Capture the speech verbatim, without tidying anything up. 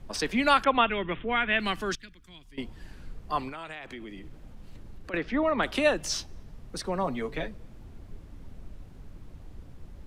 I'll say, if you knock on my door before I've had my first cup of coffee, I'm not happy with you. But if you're one of my kids, what's going on? You okay?